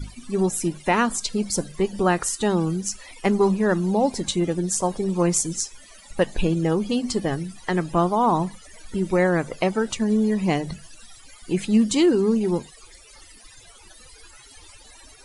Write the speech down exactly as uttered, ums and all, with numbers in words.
You will see vast heaps of big black stones, and will hear a multitude of insulting voices. But pay no heed to them, and above all, beware of ever turning your head. If you do, you will...